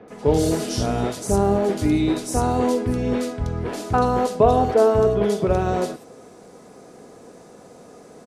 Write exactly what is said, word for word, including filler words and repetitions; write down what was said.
Concha, salve, salve, a bota do Brasil.